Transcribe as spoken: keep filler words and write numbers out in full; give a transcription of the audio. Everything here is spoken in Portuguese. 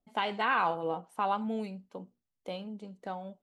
sai da aula, fala muito, entende? Então,